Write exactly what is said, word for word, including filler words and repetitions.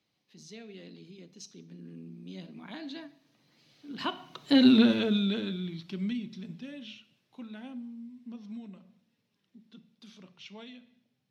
في الزاوية اللي هي تسقي بالمياه المعالجة الحق الكمية الإنتاج كل عام مضمونة، تفرق شوية